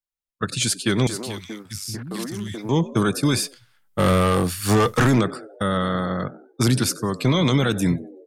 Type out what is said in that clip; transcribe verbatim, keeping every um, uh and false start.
практически, ну, из кино превратилась э, в рынок э, зрительского кино номер один.